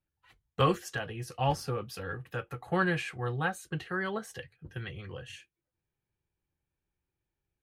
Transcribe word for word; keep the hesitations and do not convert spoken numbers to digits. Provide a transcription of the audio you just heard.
Both studies also observed that the Cornish were less materialistic than the English.